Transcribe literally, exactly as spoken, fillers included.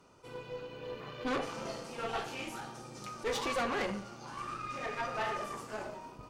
Hmm? You don't want cheese? There's cheese on mine. Here, have a bite of this. It's good.